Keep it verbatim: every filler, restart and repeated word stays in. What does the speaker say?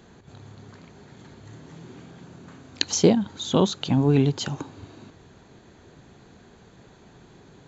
все соски вылетел.